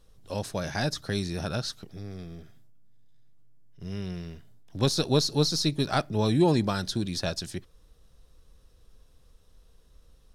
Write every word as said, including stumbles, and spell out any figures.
Off-White hat's crazy. That's mm, mm. What's the what's what's the secret? I, well, you only buying two of these hats if you.